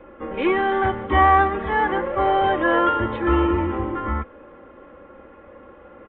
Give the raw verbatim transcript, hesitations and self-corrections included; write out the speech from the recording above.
You look down to the foot of the tree.